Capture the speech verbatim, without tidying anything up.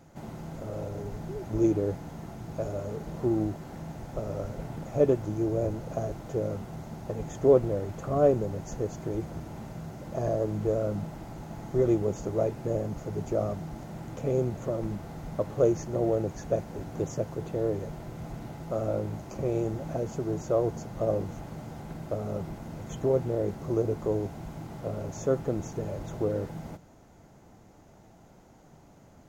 uh, leader uh, who uh, headed the U N at uh, an extraordinary time in its history, and um, really was the right man for the job, came from a place no one expected, the Secretariat. Uh, came as a result of uh, extraordinary political uh, circumstance where